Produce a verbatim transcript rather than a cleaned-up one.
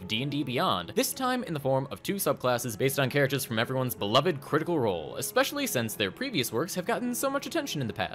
D and D Beyond, this time in the form of two subclasses based on characters from everyone's beloved Critical Role, especially since their previous works have gotten so much attention in the past.